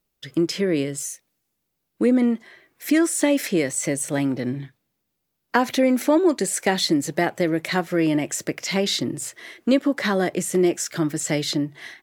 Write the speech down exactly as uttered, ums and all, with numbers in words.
Interiors. Women feel safe here, says Langdon. After informal discussions about their recovery and expectations, nipple colour is the next conversation,